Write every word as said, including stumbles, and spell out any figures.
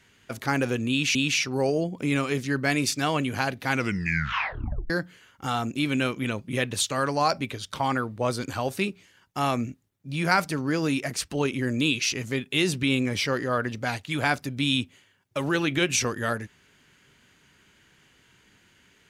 have kind of a niche, niche role. You know, if you're Benny Snell and you had kind of a niche, um, even though, you know, you had to start a lot because Connor wasn't healthy, um, you have to really exploit your niche. If it is being a short yardage back, you have to be a really good short yardage.